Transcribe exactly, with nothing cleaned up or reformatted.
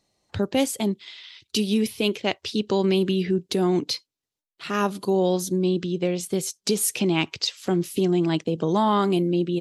purpose? And do you think that people maybe who don't have goals, maybe there's this disconnect from feeling like they belong, and maybe